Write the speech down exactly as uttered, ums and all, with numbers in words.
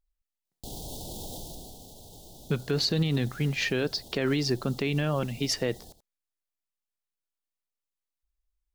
A person in a green shirt carries a container on his head.